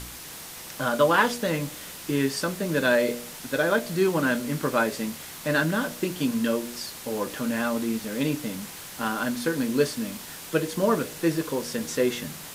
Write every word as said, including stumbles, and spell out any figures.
Uh, the last thing is something that I that I like to do when I'm improvising, and I'm not thinking notes or tonalities or anything. Uh, I'm certainly listening, but it's more of a physical sensation.